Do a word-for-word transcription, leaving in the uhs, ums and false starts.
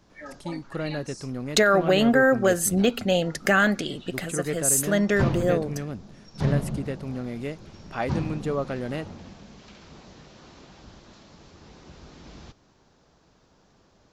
Der Wenger was nicknamed Gandhi because of his slender build. 젤렌스키 대통령에게 바이든 문제와 관련해